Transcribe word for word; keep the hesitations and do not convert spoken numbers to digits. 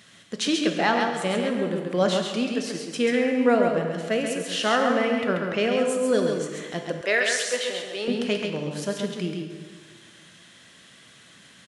The cheek of Alexander would have blushed deep as his Tyrian robe, and the face of Charlemagne turned pale as the lilies at the bare suspicion of being capable of such a deed.